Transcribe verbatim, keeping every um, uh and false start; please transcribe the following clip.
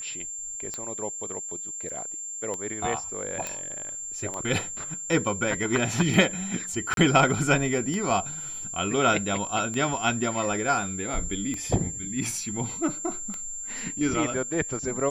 dolci, che sono troppo troppo zuccherati. Però per il Ah, resto è... oh, se siamo a que... top. E vabbè, capire, cioè, se quella è la cosa negativa, allora andiamo, andiamo, andiamo alla grande. Ah, bellissimo, bellissimo. Io tra Sì, ti ho l'altro... detto, se